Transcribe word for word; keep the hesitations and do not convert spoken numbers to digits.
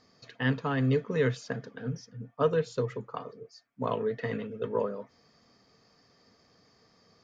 Anti-nuclear sentiments and other social causes while retaining the royal.